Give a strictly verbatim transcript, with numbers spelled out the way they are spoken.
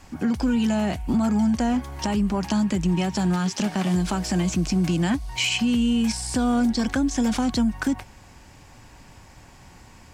lucrurile mărunte, dar importante din viața noastră, care ne fac să ne simțim bine și să încercăm să le facem cât